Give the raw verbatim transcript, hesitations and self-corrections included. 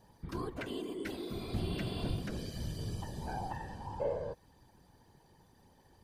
കൂട്ടിരുന്നില്ലേ